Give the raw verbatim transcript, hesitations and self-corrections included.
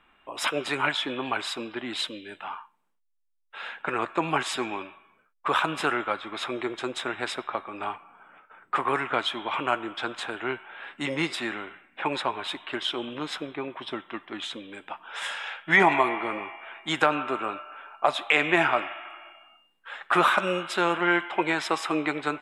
상징할 수 있는 말씀들이 있습니다. 그러나 어떤 말씀은 그 한 절을 가지고 성경 전체를 해석하거나 그거를 가지고 하나님 전체를 이미지를 형상화시킬 수 없는 성경 구절들도 있습니다. 위험한 것은 이단들은 아주 애매한 그 한 절을 통해서 성경 전체를